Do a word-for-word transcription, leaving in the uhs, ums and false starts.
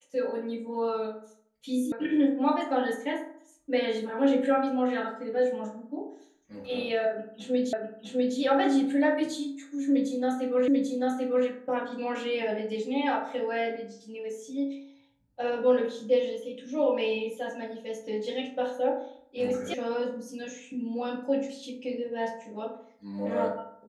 au niveau, heu, physique. Moi, en fait, quand je stresse, beh, j'ai vraiment j'ai plus envie de manger alors que de base, je mange beaucoup OK. et heu, je me dis je me dis en fait, j'ai plus l'appétit. Du coup, je me dis: «Non, c'est bon», je me dis: «Non, c'est bon, j'ai pas envie de manger, heu, le déjeuner». Après, ouais, le dîner aussi. Heu, bon, le petit déj, j'essaye toujours, mais ça se manifeste direct par ça et aussi OK. chose ou sinon je suis moins productive que de base, tu vois? Genre Mouais.